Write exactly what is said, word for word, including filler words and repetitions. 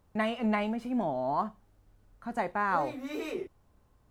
ไนท์ไนท์ไม่ใช่หมอเข้าใจเปล่าพี่